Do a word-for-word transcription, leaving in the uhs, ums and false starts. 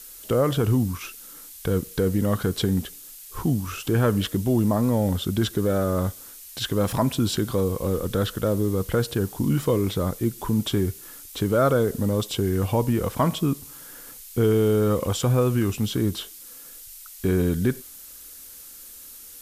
størrelse af et hus, da, da vi nok havde tænkt, hus, det her vi skal bo i mange år, så det skal være, det skal være fremtidssikret, og, og der skal derved være plads til at kunne udfolde sig, ikke kun til, til hverdag, men også til hobby og fremtid. Øh, og så havde vi jo sådan set øh, lidt